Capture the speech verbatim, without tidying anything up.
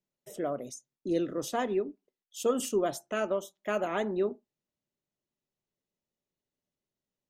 flores y el rosario son subastados cada año